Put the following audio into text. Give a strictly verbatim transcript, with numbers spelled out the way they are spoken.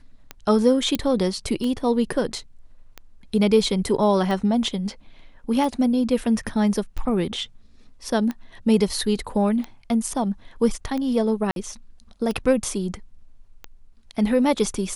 although she told us to eat all we could. In addition to all I have mentioned, we had many different kinds of porridge, some made of sweet corn and some with tiny yellow rice, like birdseed. And Her Majesty